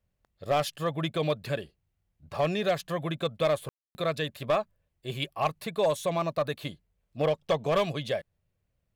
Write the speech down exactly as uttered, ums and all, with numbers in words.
ରାଷ୍ଟ୍ରଗୁଡ଼ିକ ମଧ୍ୟରେ ଧନୀ ରାଷ୍ଟ୍ରଗୁଡ଼ିକ ଦ୍ୱାରା ସୃଷ୍ଟି କରାଯାଇଥିବା ଏହି ଆର୍ଥିକ ଅସମାନତା ଦେଖି ମୋ ରକ୍ତ ଗରମ ହୋଇଯାଏ।